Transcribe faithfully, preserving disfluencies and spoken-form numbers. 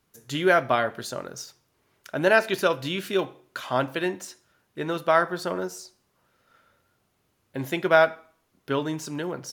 do you have buyer personas? And then ask yourself, do you feel confident in those buyer personas? And think about building some new ones.